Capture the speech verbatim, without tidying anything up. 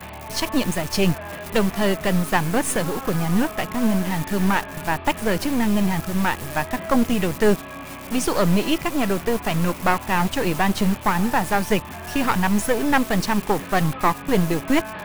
trách nhiệm giải trình, đồng thời cần giảm bớt sở hữu của nhà nước tại các ngân hàng thương mại và tách rời chức năng ngân hàng thương mại và các công ty đầu tư. Ví dụ ở Mỹ, các nhà đầu tư phải nộp báo cáo cho Ủy ban Chứng khoán và Giao dịch khi họ nắm giữ năm phần trăm cổ phần có quyền biểu quyết